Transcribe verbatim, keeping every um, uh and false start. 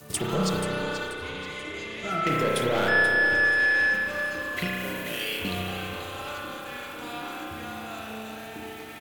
That's what was. That's what was. I think that's right.